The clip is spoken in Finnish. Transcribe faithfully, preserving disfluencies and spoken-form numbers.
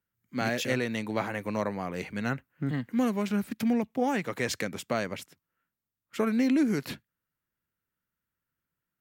mä Mitchell. elin niinku vähän niinku normaali ihminen. Hmm. Mä olin vaan silleen, vittu mulla loppuu aika kesken tästä päivästä. Se oli niin lyhyt.